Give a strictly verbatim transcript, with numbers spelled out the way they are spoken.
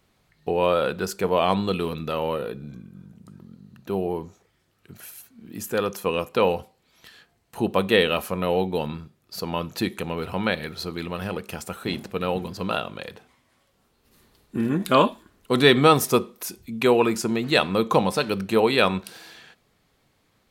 och det ska vara annorlunda, och då istället för att då propagera för någon som man tycker man vill ha med, så vill man hellre kasta skit på någon som är med. Mm, ja. Och det mönstret går liksom igen, och det kommer säkert gå igen